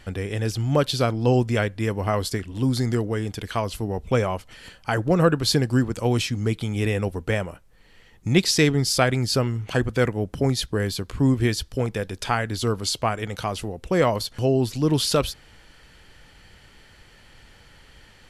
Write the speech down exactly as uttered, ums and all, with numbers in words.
Monday. And as much as I loathe the idea of Ohio State losing their way into the college football playoff, I one hundred percent agree with O S U making it in over Bama. Nick Saban citing some hypothetical point spreads to prove his point that the Tide deserve a spot in the college football playoffs holds little substance.